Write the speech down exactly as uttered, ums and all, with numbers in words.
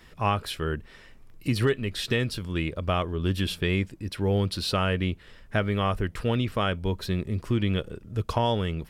Oxford. He's written extensively about religious faith, its role in society, having authored twenty-five books, in, including uh, The Calling,